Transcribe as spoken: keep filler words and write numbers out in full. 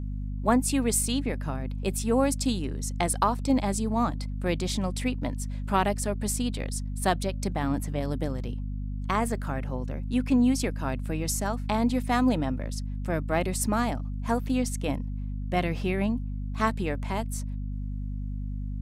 Once you receive your card, it's yours to use as often as you want for additional treatments, products, or procedures, subject to balance availability. As a cardholder, you can use your card for yourself and your family members for a brighter smile, healthier skin, better hearing, happier pets,